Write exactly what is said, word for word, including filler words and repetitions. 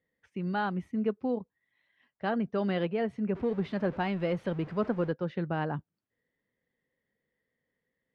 מקסימה מסינגפור. קרני תומר הגיעה לסינגפור בשנת אלפיים ועשר בעקבות עבודתו של בעלה.